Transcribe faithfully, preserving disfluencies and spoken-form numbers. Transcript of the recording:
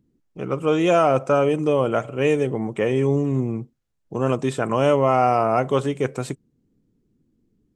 El otro día estaba viendo en las redes como que hay un, una noticia nueva, algo así que está así